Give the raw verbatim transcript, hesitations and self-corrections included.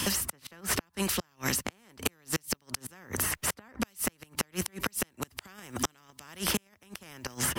gifts to show-stopping flowers and irresistible desserts. Start by saving thirty-three percent with Prime on all body care and candles.